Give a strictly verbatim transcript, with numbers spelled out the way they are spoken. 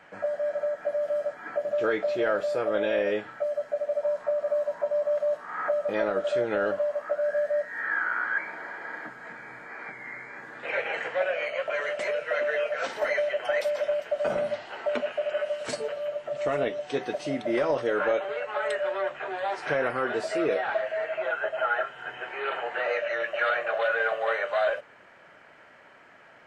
Drake T R seven A and our tuner. I'm trying to get the T B L here, but it's kind of hard to see it. Yeah, if you have the time, it's a beautiful day. If you're enjoying the weather, don't worry about it.